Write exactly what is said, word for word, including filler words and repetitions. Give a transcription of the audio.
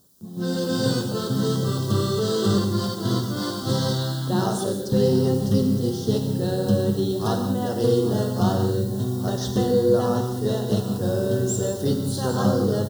Daar zijn tweeëntwintig jekken, die had meer in de bal. Het spel had voor ekken, ze vindt ze alle